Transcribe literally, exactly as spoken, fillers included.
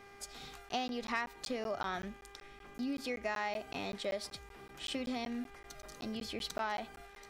and you'd have to um, use your guy and just shoot him and use your spy.